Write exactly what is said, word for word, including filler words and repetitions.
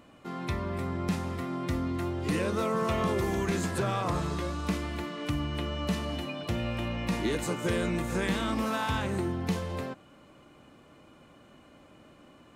Yeah, the road is dark. It's a thin, thin line.